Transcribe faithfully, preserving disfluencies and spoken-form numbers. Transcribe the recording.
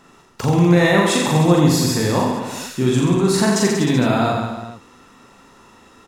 동네에 혹시 공원 있으세요? 요즘은 그 산책길이나